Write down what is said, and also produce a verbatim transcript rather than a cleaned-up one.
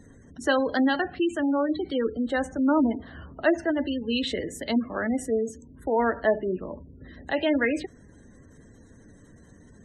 So another piece I'm going to do in just a moment is going to be leashes and harnesses for a beagle. Again, raise your